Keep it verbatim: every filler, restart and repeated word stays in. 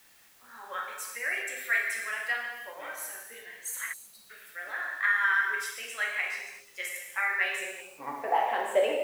Oh, well, it's very different to what I've done before. So a bit of a psychological thriller, um, which these locations just are amazing uh-huh. for that kind of setting.